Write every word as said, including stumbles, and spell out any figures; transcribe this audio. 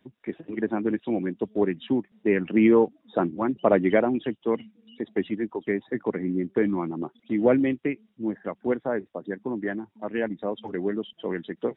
que está ingresando en este momento por el sur del río San Juan para llegar a un sector específico que es el corregimiento de Nuanamá. Igualmente, nuestra Fuerza Espacial Colombiana ha realizado sobrevuelos sobre el sector